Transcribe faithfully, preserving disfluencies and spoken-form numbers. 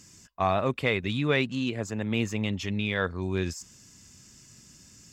Uh, okay, the U A E has an amazing engineer who is